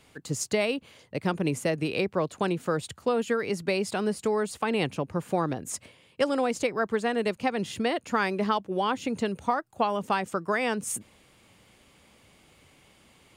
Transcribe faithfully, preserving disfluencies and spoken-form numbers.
to stay. The company said the April twenty-first closure is based on the store's financial performance. Illinois State Representative Kevin Schmidt trying to help Washington Park qualify for grants.